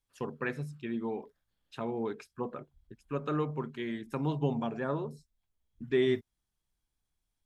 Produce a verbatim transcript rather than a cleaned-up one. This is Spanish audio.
sorpresas y que digo, chavo, explótalo, explótalo porque estamos bombardeados de